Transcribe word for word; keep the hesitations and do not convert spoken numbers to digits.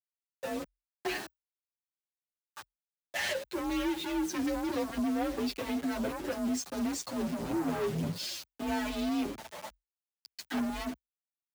Meu Jesus, eu me lembro de uma vez que a gente estava brincando de esconde-esconde de noite. E aí, a minha